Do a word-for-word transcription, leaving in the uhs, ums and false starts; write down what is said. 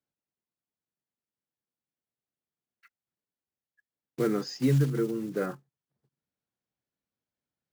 Bueno, siguiente pregunta.